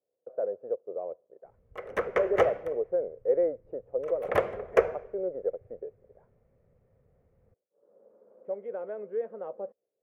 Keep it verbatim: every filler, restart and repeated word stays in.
다는 지적도 나왔습니다. 설계를 마친 곳은 엘에이치 전관아파트 박준우 기자가 취재했습니다. 경기 남양주의 한 아파트